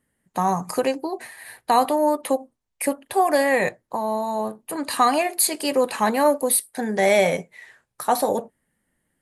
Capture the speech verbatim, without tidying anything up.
나, 그리고 나도 도, 교토를, 어, 좀 당일치기로 다녀오고 싶은데, 가서